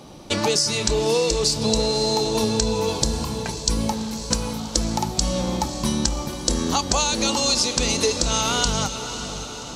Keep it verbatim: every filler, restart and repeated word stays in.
Esse gosto, apaga a luz e vem deitar.